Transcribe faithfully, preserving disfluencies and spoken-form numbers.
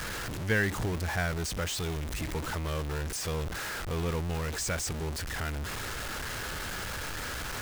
very cool to have, especially when people come over. It's so a little more accessible to kind of